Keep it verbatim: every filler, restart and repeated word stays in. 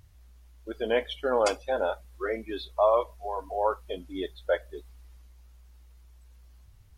With an external antenna, ranges of or more can be expected.